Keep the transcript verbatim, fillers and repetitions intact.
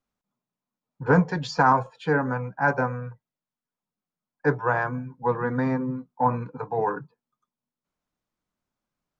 Vintage South chairman Adam Ibrahim will remain on the board.